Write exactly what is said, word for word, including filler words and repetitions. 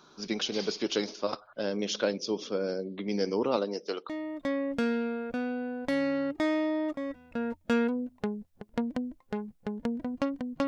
zwiększenia bezpieczeństwa mieszkańców gminy Nur, ale nie tylko.